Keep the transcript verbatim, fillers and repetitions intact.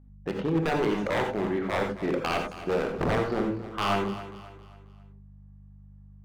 The kingdom is often referred to as the Thousand Hands